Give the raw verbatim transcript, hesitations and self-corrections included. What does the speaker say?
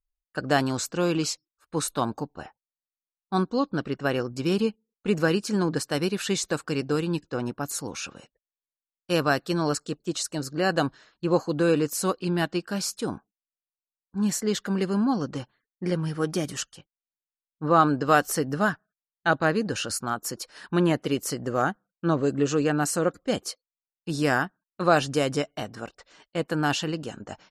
когда они устроились в пустом купе. Он плотно притворил двери, предварительно удостоверившись, что в коридоре никто не подслушивает. Эва окинула скептическим взглядом его худое лицо и мятый костюм. «Не слишком ли вы молоды для моего дядюшки?» «Вам двадцать два, а по виду шестнадцать. Мне тридцать два, но выгляжу я на сорок пять. Я — ваш дядя Эдвард. Это наша легенда.